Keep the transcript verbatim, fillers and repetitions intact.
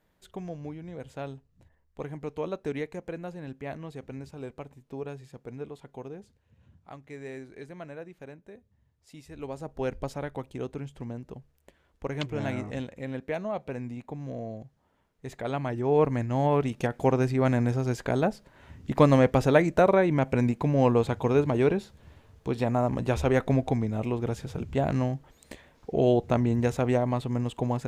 es como muy universal. Por ejemplo, toda la teoría que aprendas en el piano, si aprendes a leer partituras, si se aprendes los acordes, aunque de, es de manera diferente, sí se lo vas a poder pasar a cualquier otro instrumento. Por ejemplo, wow. en, la, en, en el piano aprendí como escala mayor, menor y qué acordes iban en esas escalas. Y cuando me pasé la guitarra y me aprendí como los acordes mayores, pues ya nada más, ya sabía cómo combinarlos gracias al piano. O también ya sabía más o menos cómo hacer